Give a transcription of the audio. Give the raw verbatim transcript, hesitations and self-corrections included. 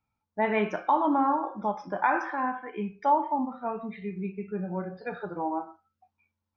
Wij weten allemaal dat de uitgaven in tal van begrotingsrubrieken kunnen worden teruggedrongen.